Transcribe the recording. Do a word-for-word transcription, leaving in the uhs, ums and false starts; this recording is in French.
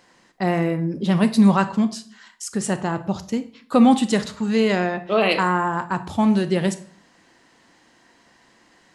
Euh, j'aimerais que tu nous racontes ce que ça t'a apporté, comment tu t'es retrouvée euh, ouais. à, à prendre des responsabilités